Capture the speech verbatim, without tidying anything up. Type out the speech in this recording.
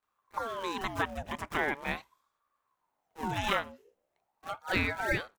พรุ่งนี้เป็นวันหยุดราชการนะรู้หรือยังต้องเตรียม